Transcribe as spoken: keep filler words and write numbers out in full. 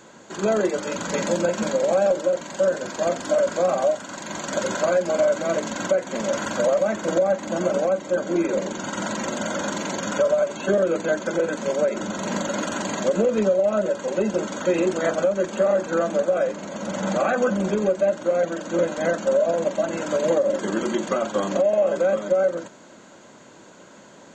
Flurry of these people making a wild left turn across my bow at a time when I'm not expecting it. So I like to watch them and watch their wheels until I'm sure that they're committed to wait. We're moving along at the legal speed. We have another Charger on the right. Now, I wouldn't do what that driver's doing there for all the money in the world. They really be trapped on. Oh, that driver...